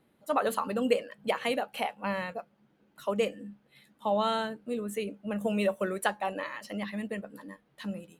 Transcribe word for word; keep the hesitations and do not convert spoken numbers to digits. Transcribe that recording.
เจ้าบ่าวเจ้าสาวไม่ต้องเด่นอะอยากให้แบบแขกมาแบบเขาเด่นเพราะว่าไม่รู้สิมันคงมีแต่คนรู้จักกันนะฉันอยากให้มันเป็นแบบนั้นนะทำไงดี